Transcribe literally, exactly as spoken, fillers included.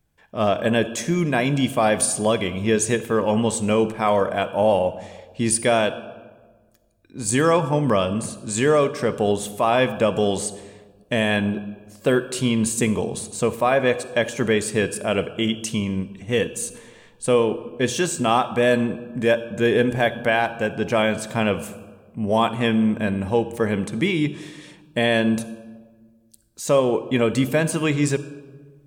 Uh, and a two ninety-five slugging. He has hit for almost no power at all. He's got zero home runs, zero triples, five doubles, and thirteen singles. So five ex- extra base hits out of eighteen hits. So it's just not been the, the impact bat that the Giants kind of want him and hope for him to be. And so, you know, defensively, he's a